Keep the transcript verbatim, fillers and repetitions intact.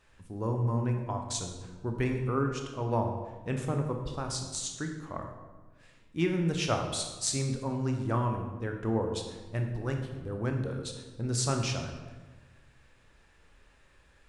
of low-moaning oxen were being urged along in front of a placid streetcar. Even the shops seemed only yawning their doors and blinking their windows in the sunshine.